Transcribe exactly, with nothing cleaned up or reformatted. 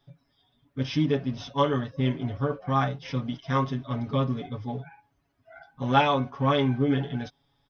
But she that dishonoureth him in her pride shall be counted ungodly of all. A loud crying woman in a